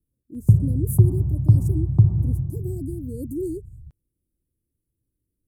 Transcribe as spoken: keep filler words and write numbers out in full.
उष्णं सूर्यप्रकाशं पृष्ठभागे वेद्मि